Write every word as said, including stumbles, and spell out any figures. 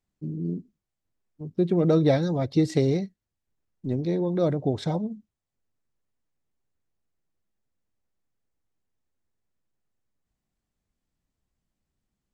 Ừ, nói chung là đơn giản và chia sẻ những cái vấn đề trong cuộc sống.